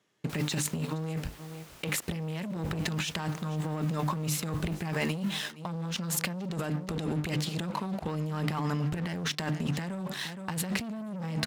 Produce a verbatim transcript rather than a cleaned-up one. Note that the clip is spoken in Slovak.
predčasných volieb. Ex-premiér bol pritom štátnou volebnou komisiou pripravený o možnosť kandidovať po dobu piatich rokov kvôli nelegálnemu predaju štátnych darov a zakrývaniu majetku